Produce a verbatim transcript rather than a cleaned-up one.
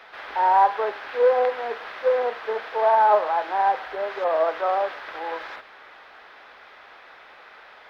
Agostinho espiritual, a natureza.